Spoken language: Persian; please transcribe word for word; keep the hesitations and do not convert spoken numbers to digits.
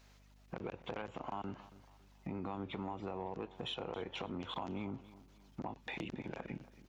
و بدتر از آن هنگامی که ما ضوابط و شرایط را می‌خوانیم ما پی می‌بریم.